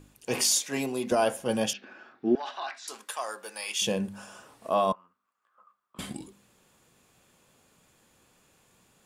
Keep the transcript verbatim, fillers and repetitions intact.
extremely dry finish, lots of carbonation. Um,